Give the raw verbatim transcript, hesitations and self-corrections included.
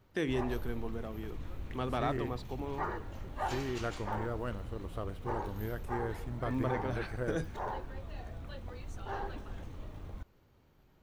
Esté bien, yo creo, en volver a Oviedo. Más barato, sí. Más cómodo. Sí, la comida, bueno, eso lo sabes tú, la comida aquí es imbatible.